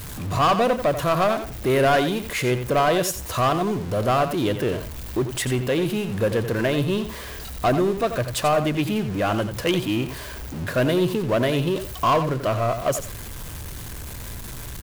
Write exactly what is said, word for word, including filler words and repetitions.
भाबर पथः तेराई क्षेत्राय स्थानं ददाति यत् उच्छ्रितैः गजतृणैः अनूपकच्छादिभिः व्यानद्धैः घनैः वनैः आवृतः अस्ति।